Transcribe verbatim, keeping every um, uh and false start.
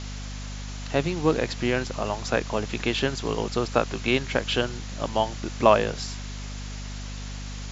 Having work experience alongside qualifications will also start to gain traction among employers.